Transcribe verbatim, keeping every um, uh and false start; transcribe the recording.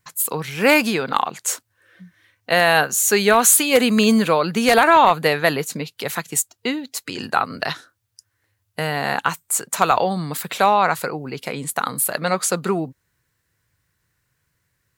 och regionalt. Eh, så jag ser i min roll, delar av det väldigt mycket faktiskt utbildande. Eh, att tala om och förklara för olika instanser, men också bro